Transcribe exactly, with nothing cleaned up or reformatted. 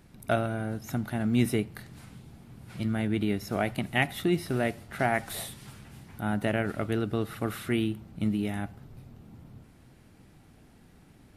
uh, some kind of music in my video. So I can actually select tracks uh, that are available for free in the app.